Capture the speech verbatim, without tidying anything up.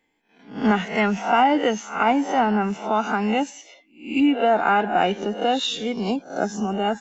Nach dem Fall des Eisernen Vorhanges überarbeitete Schwidnig das Modell